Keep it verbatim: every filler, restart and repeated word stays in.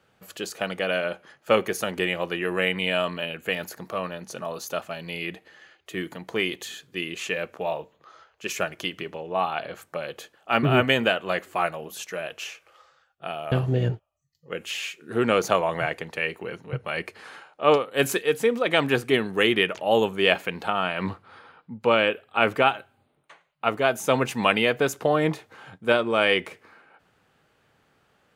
Just kind of got to focus on getting all the uranium and advanced components and all the stuff I need to complete the ship while just trying to keep people alive. But I'm mm-hmm. I'm in that like final stretch. Uh, oh man. Which who knows how long that can take with, with like, oh, it's it seems like I'm just getting rated all of the effing time, but I've got I've got so much money at this point that like